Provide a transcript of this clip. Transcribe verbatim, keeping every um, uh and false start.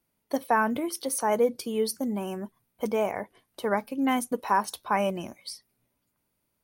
The founders decided to use the name "Pedare" to recognize the past pioneers.